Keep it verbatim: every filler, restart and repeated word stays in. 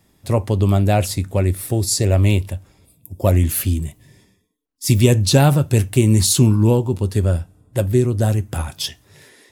troppo domandarsi quale fosse la meta o quale il fine. Si viaggiava perché in nessun luogo poteva davvero dare pace.